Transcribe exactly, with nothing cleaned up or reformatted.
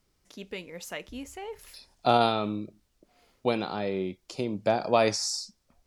keeping your psyche safe? Um, when I came back, well, I,